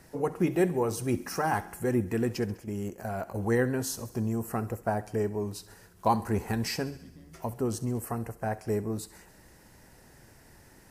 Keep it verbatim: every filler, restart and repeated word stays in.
What we did was we tracked very diligently uh, awareness of the new front of pack labels, comprehension mm-hmm. of those new front of pack labels.